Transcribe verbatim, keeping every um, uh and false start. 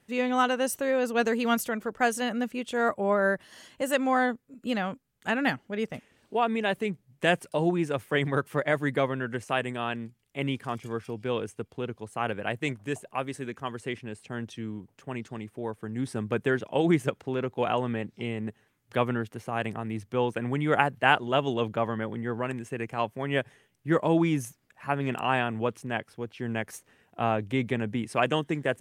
viewing a lot of this through, is whether he wants to run for president in the future, or is it more, you know, I don't know. What do you think? Well, I mean, I think that's always a framework for every governor deciding on any controversial bill, is the political side of it. I think this, obviously the conversation has turned to twenty twenty-four for Newsom, but there's always a political element in governors deciding on these bills. And when you're at that level of government, when you're running the state of California, you're always having an eye on what's next, what's your next uh, gig going to be. So I don't think that's